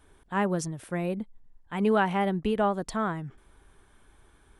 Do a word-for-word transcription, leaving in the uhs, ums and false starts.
I wasn't afraid. I knew I had him beat all the time.